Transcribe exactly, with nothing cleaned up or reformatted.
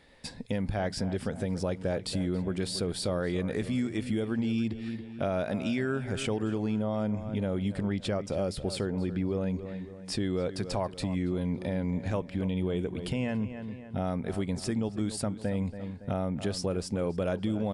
impacts and different things like that to you, and we're just so sorry. And if you if you ever need uh, an ear, a shoulder to lean on, you know, you can reach out to us. We'll certainly be willing to uh, to talk to you and and help you in any way that we can. Um, if we can signal boost something, um, just let us know. But I do want